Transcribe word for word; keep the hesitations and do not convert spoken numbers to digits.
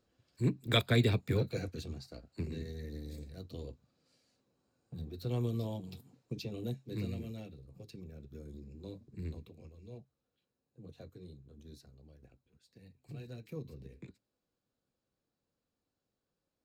ん学会で発表学会発表しました。うん、であとベトナムのうちのねベトナムのある、うん、ホチミンにある病院の、うん、のところのでもひゃくにんの獣医さんの前で発表して、この間京都で